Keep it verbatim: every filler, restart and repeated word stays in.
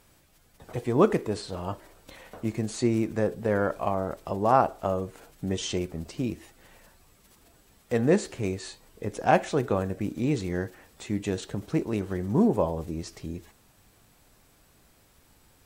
If you look at this saw, you can see that there are a lot of misshapen teeth. In this case, it's actually going to be easier to just completely remove all of these teeth